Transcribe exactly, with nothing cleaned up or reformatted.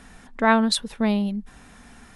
drown us with rain.